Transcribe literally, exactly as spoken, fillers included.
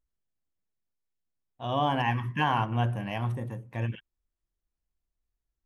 اه انا عرفتها عامة، عرفت انت تتكلم.